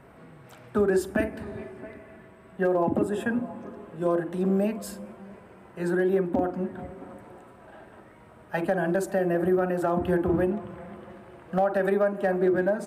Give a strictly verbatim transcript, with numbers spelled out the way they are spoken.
To respect your opposition, your teammates is really important. I can understand everyone is out here to win. Not everyone can be winners.